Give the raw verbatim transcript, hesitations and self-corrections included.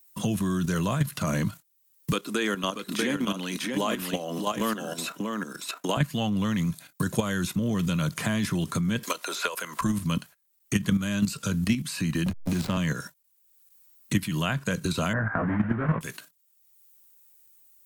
over their lifetime, but they are not but genuinely, genuinely lifelong, lifelong learners. learners. Lifelong learning requires more than a casual commitment to self-improvement. It demands a deep-seated desire. If you lack that desire, how do you develop it?